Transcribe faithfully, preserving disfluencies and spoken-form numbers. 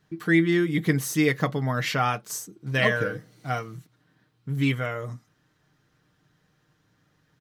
preview, you can see a couple more shots there okay. of Vivo.